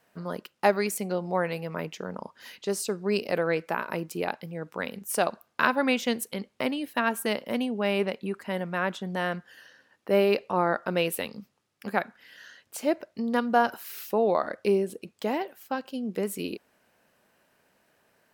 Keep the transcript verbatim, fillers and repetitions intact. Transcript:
like every single morning in my journal, just to reiterate that idea in your brain. So affirmations in any facet, any way that you can imagine them, they are amazing. Okay. Tip number four is get fucking busy.